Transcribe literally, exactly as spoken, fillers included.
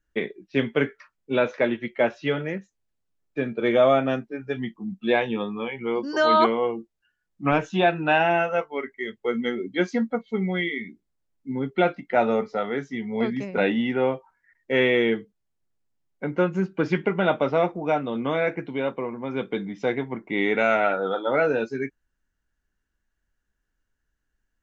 eh, siempre las calificaciones se entregaban antes de mi cumpleaños, ¿no? Y luego como no. yo no hacía nada porque pues me, yo siempre fui muy, muy platicador, ¿sabes? Y muy okay. distraído. Eh, entonces pues siempre me la pasaba jugando. No era que tuviera problemas de aprendizaje porque era a la hora de hacer